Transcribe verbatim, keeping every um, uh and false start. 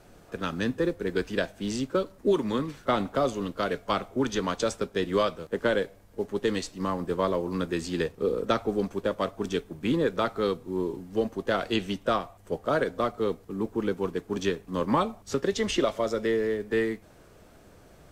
Antrenamentele, pregătirea fizică, urmând ca în cazul în care parcurgem această perioadă pe care o putem estima undeva la o lună de zile, dacă o vom putea parcurge cu bine, dacă vom putea evita focare, dacă lucrurile vor decurge normal, să trecem și la faza de, de